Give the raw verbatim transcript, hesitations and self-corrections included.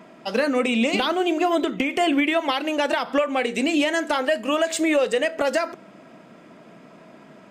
ಆದ್ರೆ ನೋಡಿ ಇಲ್ಲಿ ನಾನು ನಿಮ್ಗೆ ಒಂದು ಡೀಟೇಲ್ ವಿಡಿಯೋ ಮಾರ್ನಿಂಗ್ ಆದ್ರೆ ಅಪ್ಲೋಡ್ ಮಾಡಿದ್ದೀನಿ. ಏನಂತ ಅಂದ್ರೆ ಗೃಹಲಕ್ಷ್ಮಿ ಯೋಜನೆ ಪ್ರಜಾ